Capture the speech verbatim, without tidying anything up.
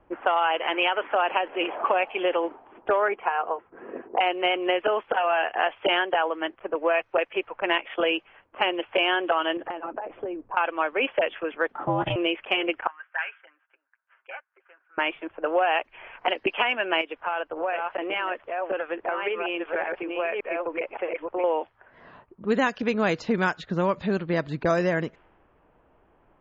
side, and the other side has these quirky little story tales. And then there's also a, a sound element to the work where people can actually turn the sound on. And, and I've actually, part of my research was recording these candid conversations to get this information for the work, and it became a major part of the work. So now it's sort of a, a really interactive work people get to explore. Without giving away too much, because I want people to be able to go there and